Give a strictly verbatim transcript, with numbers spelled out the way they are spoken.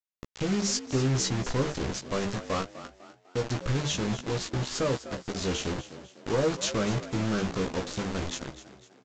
His case importance by the fact that the patient was himself a physician while trained in mental observation.